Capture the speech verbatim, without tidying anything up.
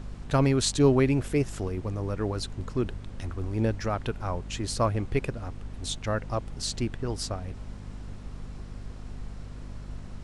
Tommy was still waiting faithfully when the letter was concluded, and when Lena dropped it out, she saw him pick it up and start up the steep hillside.